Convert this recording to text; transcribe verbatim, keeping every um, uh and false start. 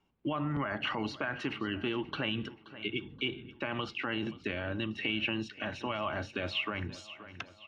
One retrospective review claimed it, it demonstrated their limitations as well as their strengths.